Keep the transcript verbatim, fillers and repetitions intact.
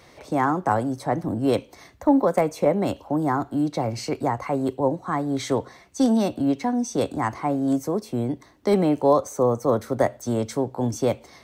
平阳岛裔传统乐通过在全美弘扬与展示亚太裔文化艺术，纪念与彰显亚太裔族群对美国所做出的杰出贡献，